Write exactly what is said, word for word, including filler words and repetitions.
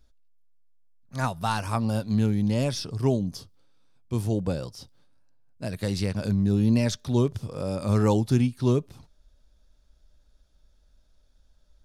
Nou, waar hangen miljonairs rond, bijvoorbeeld? Nou, dan kan je zeggen een miljonairsclub, uh, een Rotary Club.